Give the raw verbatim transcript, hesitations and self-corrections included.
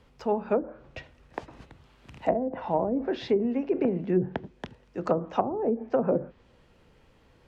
ta hørt. Her har jeg forskjellige bilder. Du kan ta et og hørt.